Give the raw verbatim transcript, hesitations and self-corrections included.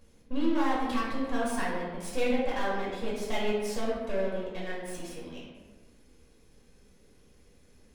Meanwhile, the captain fell silent and stared at the element he had studied so thoroughly and unceasingly.